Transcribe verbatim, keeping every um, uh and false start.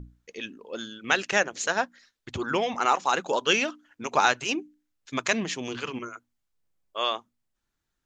ال- الملكه نفسها بتقول لهم انا ارفع عليكم قضيه انكم قاعدين في مكان مش من غير ما. اه.